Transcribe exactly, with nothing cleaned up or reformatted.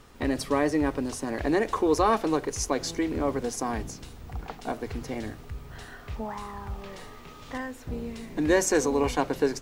and it's rising up in the center. And then it cools off, and look, it's like streaming over the sides of the container. Wow, that's weird. And this is a little shop of physics.